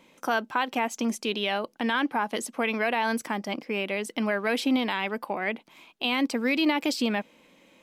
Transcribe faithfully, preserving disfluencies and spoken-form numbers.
Club Podcasting Studio, a nonprofit supporting Rhode Island's content creators and where Roshin and I record, and to Rudy Nakashima,